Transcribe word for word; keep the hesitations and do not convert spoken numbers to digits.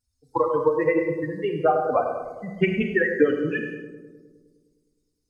Bu protokolde her ikisinin de imzası var. Siz teknik direktörsünüz.